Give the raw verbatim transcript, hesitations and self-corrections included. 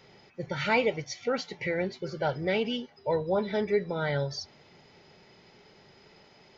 that the height of its first appearance was about ninety or one hundred miles.